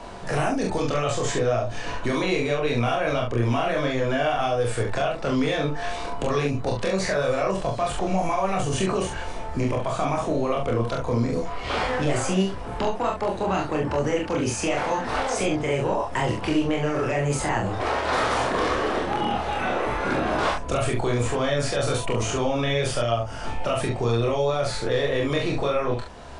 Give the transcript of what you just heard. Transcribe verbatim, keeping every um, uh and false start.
grande contra la sociedad. Yo me llegué a orinar en la primaria, me llegué a defecar también por la impotencia de ver a los papás cómo amaban a sus hijos. Mi papá jamás jugó la pelota conmigo. Y así, poco a poco, bajo el poder policíaco, se entregó al crimen organizado. Tráfico de influencias, extorsiones, uh, tráfico de drogas. Eh, en México era lo que